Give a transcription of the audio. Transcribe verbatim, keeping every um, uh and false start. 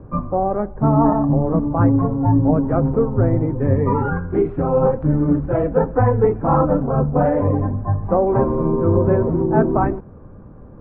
For a car or a bike or just a rainy day, be sure to save the friendly Commonwealth way. So listen to this advice.